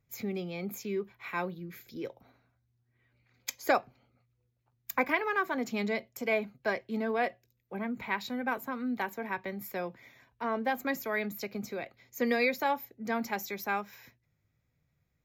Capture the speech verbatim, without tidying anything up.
tuning into how you feel. So I kind of went off on a tangent today, but you know what? When I'm passionate about something, that's what happens. So um, that's my story. I'm sticking to it. So know yourself. Don't test yourself.